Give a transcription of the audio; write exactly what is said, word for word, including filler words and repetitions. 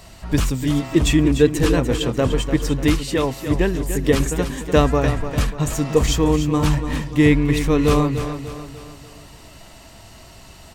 Bist du wie Itchin der Tellerwäscher, dabei spielst du dich auf wie der letzte Gangster. Dabei hast du doch schon mal gegen mich verloren.